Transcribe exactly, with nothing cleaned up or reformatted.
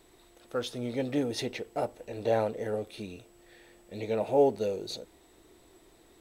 First thing you're going to do is hit your up and down arrow key, and you're going to hold those.